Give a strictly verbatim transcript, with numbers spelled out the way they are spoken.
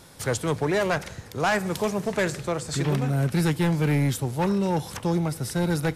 Ευχαριστούμε πολύ, αλλά live με κόσμο, πού παίζετε τώρα στα σύντομα? Λοιπόν, τρεις Δεκέμβρη στο Βόλο, οκτώ είμαστε Σέρρες,